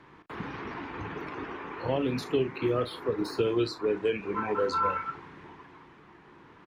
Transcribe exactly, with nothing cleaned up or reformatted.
All in-store kiosks for the service were then removed as well.